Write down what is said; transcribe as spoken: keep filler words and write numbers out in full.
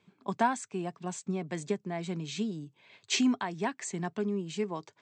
Otázky, jak vlastně bezdětné ženy žijí, čím a jak si naplňují život,